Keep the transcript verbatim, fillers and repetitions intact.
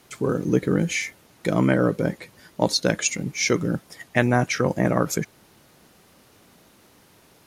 were licorice, gum arabic, maltodextrin, sugar, and natural and artificial.